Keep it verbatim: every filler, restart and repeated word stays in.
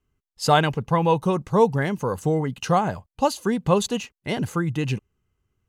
Sign up with promo code PROGRAM for a four-week trial, plus free postage and a free digital.